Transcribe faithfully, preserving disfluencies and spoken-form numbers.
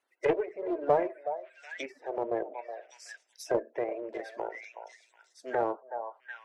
Everything in life is a moment, said the Englishman. No,